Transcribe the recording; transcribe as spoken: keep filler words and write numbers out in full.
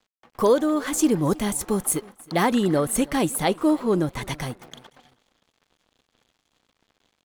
公道を走るモータースポーツ、ラリーの世界最高峰の戦い。